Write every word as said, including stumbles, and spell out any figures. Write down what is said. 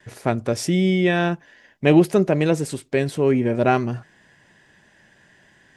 fantasía. Me gustan también las de suspenso y de drama.